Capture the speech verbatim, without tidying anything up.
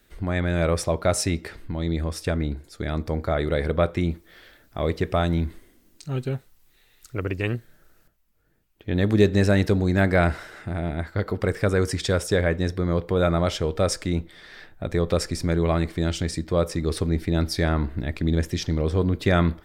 Moje meno je Jaroslav Kasík, mojimi hostiami sú Jan Tonka a Juraj Hrbatý. Ahojte páni. Ahojte. Dobrý deň. Čiže nebude dnes ani tomu inak a, a ako v predchádzajúcich častiach aj dnes budeme odpovedať na vaše otázky. A tie otázky smerujú hlavne k finančnej situácii, k osobným financiám, nejakým investičným rozhodnutiam.